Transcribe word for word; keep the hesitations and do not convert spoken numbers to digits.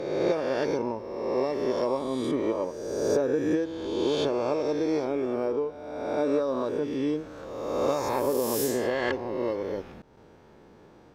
laakiin qabaan oo muhiim ah saaddeed waxa la hal qadari hal yimaado aad iyo aad ma ka tihiin xaafadda ma ka tihiin